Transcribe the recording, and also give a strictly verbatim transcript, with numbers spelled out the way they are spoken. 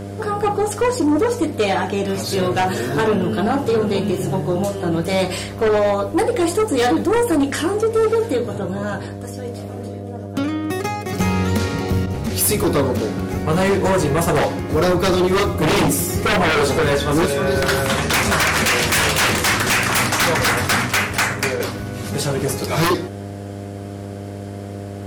感覚を少し戻してってあげる必要があるのかなって読んでいてすごく思ったので、こう何か一つやる動作に感じているっていうことが私は一番重要なのかな。きついことはこと学び法人マサボもらう角にはグレインス、今日もよろしくお願いします。スペシャルゲストが、はい